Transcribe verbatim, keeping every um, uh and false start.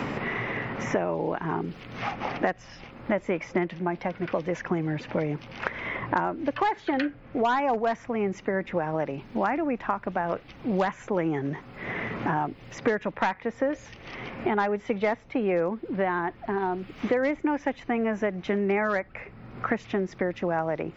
So um, that's, that's the extent of my technical disclaimers for you. Uh, the question, why a Wesleyan spirituality? Why do we talk about Wesleyan um, spiritual practices? And I would suggest to you that um, there is no such thing as a generic Christian spirituality.